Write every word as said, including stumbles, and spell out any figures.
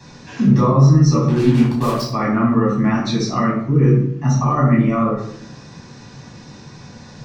Dozens of leading clubs by number of matches are included, as are many others.